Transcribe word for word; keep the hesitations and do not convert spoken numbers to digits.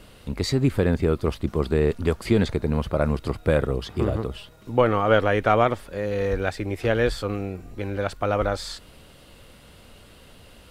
¿En qué se diferencia de otros tipos de, de opciones que tenemos para nuestros perros y uh-huh. gatos? Bueno, a ver, la dieta BARF, eh, las iniciales son vienen de las palabras